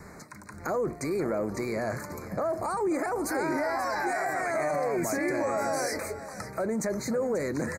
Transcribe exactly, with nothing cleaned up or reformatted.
Oh dear, oh dear. Oh, oh, you helped me! Yeah! Yay! Oh, my Teamwork! Unintentional win.